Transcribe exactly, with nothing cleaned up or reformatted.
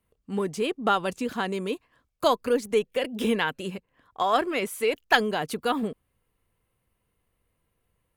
مجھے باورچی خانے میں کاکروچ دیکھ کر گھن آتی ہے اور میں اس سے تنگ آ چکا ہوں۔